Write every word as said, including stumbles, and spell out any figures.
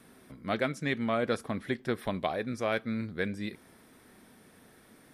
Mal ganz nebenbei, dass Konflikte von beiden Seiten, wenn sie